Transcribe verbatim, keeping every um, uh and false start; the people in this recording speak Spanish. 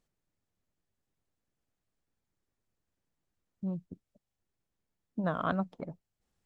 Mm, no, no quiero.